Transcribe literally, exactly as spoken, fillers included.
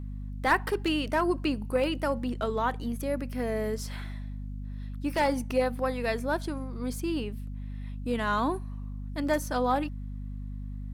That could be, that would be great. That would be a lot easier because you guys give what you guys love to receive, you know? And that's a lot